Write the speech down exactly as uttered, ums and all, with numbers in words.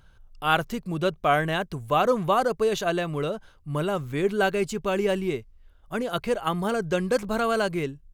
आर्थिक मुदत पाळण्यात वारंवार अपयश आल्यामुळं मला वेड लागायची पाळी आलीये आणि अखेर आम्हाला दंडच भरावा लागेल.